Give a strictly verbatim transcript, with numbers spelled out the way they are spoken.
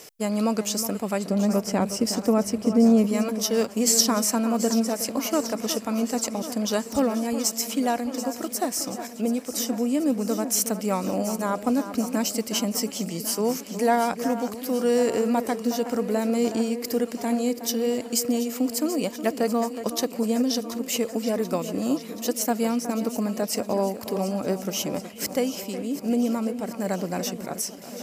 Ja nie mogę przystępować do negocjacji w sytuacji, kiedy nie wiem, czy jest szansa na modernizację ośrodka. Proszę pamiętać o tym, że Polonia jest filarem tego procesu. My nie potrzebujemy budować stadionu na ponad piętnaście tysięcy kibiców dla klubu, który ma tak duże problemy i który pytanie, czy istnieje i funkcjonuje. Dlatego oczekujemy, że klub się uwiarygodni, przedstawiając nam dokumentację, o którą prosimy. W tej chwili my nie mamy partnera do dalszej pracy.